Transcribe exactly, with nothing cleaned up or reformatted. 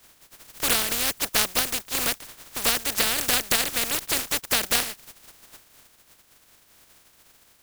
ਪੁਰਾਣੀਆਂ ਕਿਤਾਬਾਂ ਦੀ ਕੀਮਤ ਵੱਧ ਜਾਣ ਦਾ ਡਰ ਮੈਨੂੰ ਚਿੰਤਿਤ ਕਰਦਾ ਹੈ।